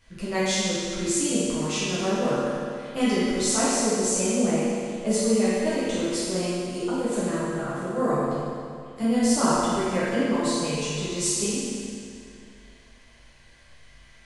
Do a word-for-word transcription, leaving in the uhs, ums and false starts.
in connection with the preceding portion of our work, and in precisely the same way as we have hitherto explained the other phenomena of the world, and have sought to bring their inmost nature to distinct